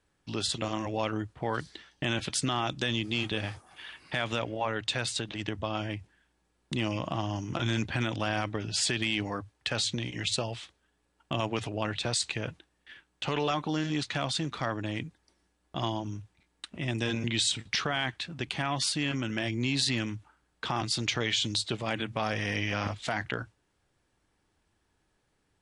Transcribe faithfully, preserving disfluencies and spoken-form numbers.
listed on a water report. And if it's not, then you need to have that water tested either by, you know, um, an independent lab or the city, or testing it yourself uh, with a water test kit. Total alkalinity is calcium carbonate. Um, and then you subtract the calcium and magnesium concentrations divided by a uh, factor.